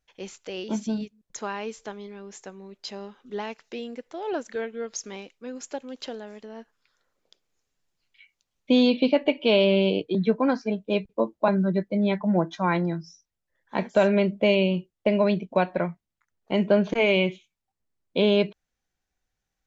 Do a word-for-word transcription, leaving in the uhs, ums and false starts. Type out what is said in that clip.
Ujú. Stacy, Twice también me gusta mucho, Blackpink, todos los girl groups me, me gustan mucho, la verdad. Sí, fíjate que yo conocí el K-pop cuando yo tenía como ocho años. Ah, sí. Actualmente tengo veinticuatro. Entonces, eh,